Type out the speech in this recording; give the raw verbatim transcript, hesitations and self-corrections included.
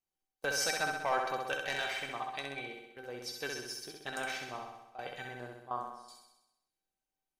The second part of the Enoshima Engi relates visits to Enoshima by eminent monks.